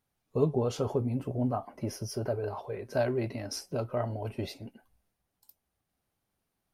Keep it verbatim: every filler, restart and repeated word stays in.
俄国社会民主工党第四次代表大会在瑞典斯德哥尔摩举行。